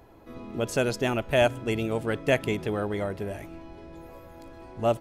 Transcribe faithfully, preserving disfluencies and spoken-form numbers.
what set us down a path leading over a decade to where we are today. Love.